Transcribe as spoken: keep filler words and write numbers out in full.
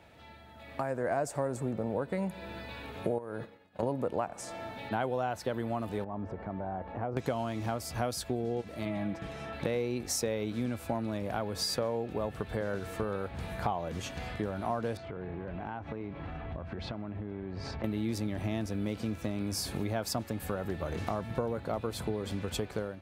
either as hard as we've been working or a little bit less. And I will ask every one of the alums that come back, how's it going, how's, how's school? And they say uniformly, I was so well prepared for college. If you're an artist or you're an athlete, or if you're someone who's into using your hands and making things, we have something for everybody. Our Berwick upper schoolers in particular.